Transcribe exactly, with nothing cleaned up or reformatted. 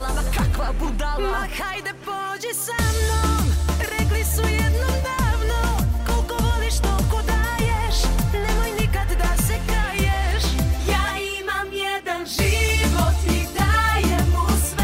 Ma kakva budala. Ma hajde pođi sa mnom, rekli su jednom davno, koliko voliš toliko daješ, nemoj nikad da se kaješ. Ja imam jedan život i dajem mu sve.